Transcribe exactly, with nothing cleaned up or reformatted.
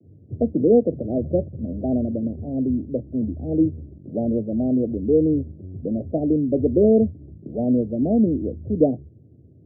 Basi leo katika live talk tunaungana na Bwana Ali Basindi Ali, diwani wa zamani wa Bondeni, Bwana Salim Bajaber, diwani wa zamani wa Kuda,